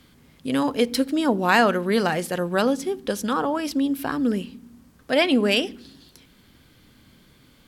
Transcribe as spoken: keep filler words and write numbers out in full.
You know, it took me a while to realize that a relative does not always mean family. But anyway,